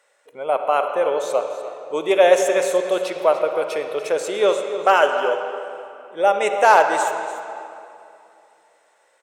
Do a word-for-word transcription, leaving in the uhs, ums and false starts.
nella parte rossa, vuol dire essere sotto il cinquanta per cento, cioè se io sbaglio la metà dei